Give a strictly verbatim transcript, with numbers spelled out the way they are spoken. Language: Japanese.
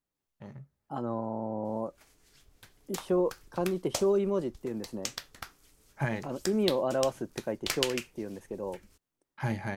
うん、あのー、表漢字って表意文字っていうんですね。はい。あの意味を表すって書いて表意っていうんですけど、はいはい。